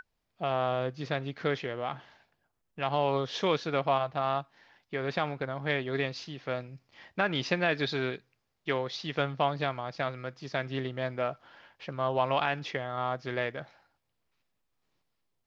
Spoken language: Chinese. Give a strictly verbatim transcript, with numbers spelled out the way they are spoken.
呃计算机科学吧。然后硕士的话，它有的项目可能会有点细分。那你现在就是有细分方向吗？像什么计算机里面的什么网络安全啊之类的？